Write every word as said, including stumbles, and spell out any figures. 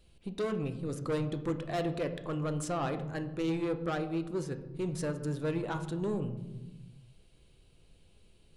He told me he was going to put Educat on one side and pay you a private visit himself this very afternoon.